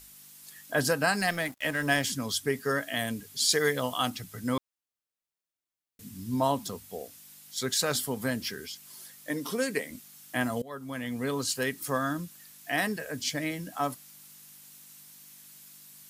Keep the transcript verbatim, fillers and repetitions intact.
As a dynamic international speaker and serial entrepreneur, multiple successful ventures, including an award-winning real estate firm and a chain of